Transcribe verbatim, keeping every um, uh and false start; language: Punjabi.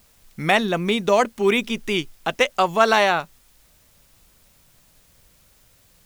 ਮੈਂ ਲੰਮੀ ਦੌੜ ਪੂਰੀ ਕੀਤੀ ਅਤੇ ਅੱਵਲ ਆਇਆ।